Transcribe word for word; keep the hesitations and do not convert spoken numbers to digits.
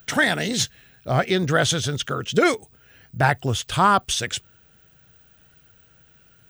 trannies uh, in dresses and skirts do. Backless tops,